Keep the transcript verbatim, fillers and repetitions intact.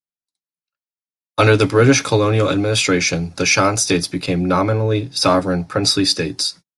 Under the British colonial administration, the Shan states became nominally sovereign princely states.